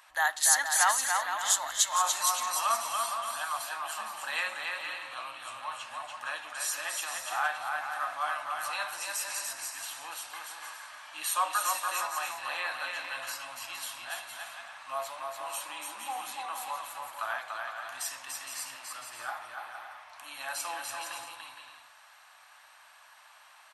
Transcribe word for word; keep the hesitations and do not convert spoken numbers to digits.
Cidade Central e Belo Horizonte. Nós estimamos, né, nós temos um prédio em Belo Horizonte, um prédio de sete andares, trabalham duzentas e sessenta pessoas. E só para se ter uma ideia da dimensão disso, né, nós vamos construir uma usina fotovoltaica de setenta e cinco kVA, e essa usina